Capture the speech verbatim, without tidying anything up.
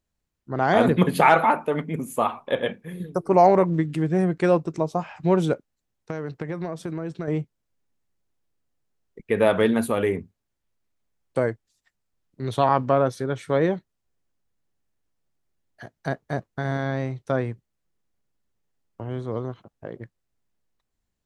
ما انا انا عارف. مش عارف حتى مين الصح. انت طول عمرك بتجي بتهبط كده وتطلع صح مرزق. طيب انت كده ناقص ناقصنا ايه؟ كده باقي لنا سؤالين. طيب نصعب بقى الأسئلة شوية. أه أه أه. طيب عايز أقول لك على حاجة.